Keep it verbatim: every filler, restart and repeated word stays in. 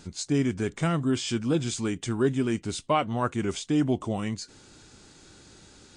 stated that Congress should legislate to regulate the spot market of stablecoins.